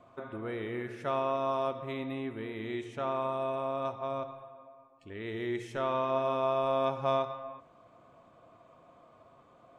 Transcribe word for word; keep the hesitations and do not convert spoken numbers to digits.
द्वेषाभिनिवेशाः क्लेशाः